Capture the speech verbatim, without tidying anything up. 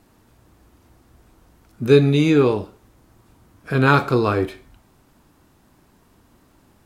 Then kneel, an acolyte.